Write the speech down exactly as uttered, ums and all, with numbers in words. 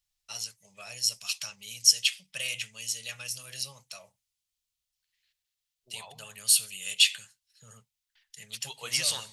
Casa com vários apartamentos. É tipo um prédio, mas ele é mais na horizontal. Tempo Uau. Da União Soviética. Tem muita Tipo, coisa horizon- lá.